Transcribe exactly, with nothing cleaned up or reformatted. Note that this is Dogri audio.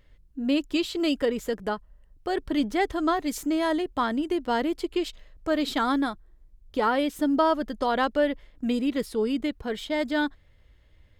में किश नेईं करी सकदा पर फ्रिज्जै थमां रिसने आह्‌ले पानी दे बारे च किश परेशान आं। क्या एह् संभावत तौरा पर मेरी रसोई दे फर्शै जां